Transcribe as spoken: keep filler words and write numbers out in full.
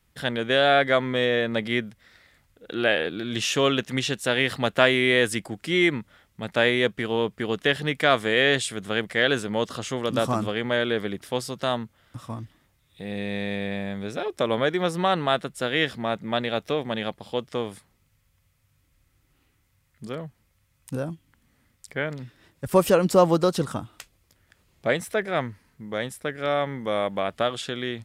אני יודע גם, נגיד, לשאול את מי שצריך מתי זיקוקים, מתי פירו, פירוטכניקה ואש ודברים כאלה, זה מאוד חשוב לדעת נכון. את הדברים האלה ולתפוס אותם. נכון. וזהו, אתה לומד עם הזמן, מה אתה צריך, מה, מה נראה טוב, מה נראה פחות טוב. זהו. זהו. כן. איפה אפשר למצוא עבודות שלך? באינסטגרם, באינסטגרם, באתר שלי.